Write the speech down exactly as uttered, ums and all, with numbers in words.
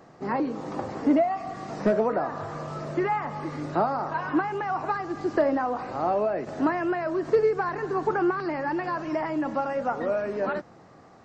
هاي سيدي كقبضة سيدي ها ما ما وحباي بتسوينا وح ها واي ما ما وسيدي بارنت بكون ما له أنا قابل إلهي نبرايبا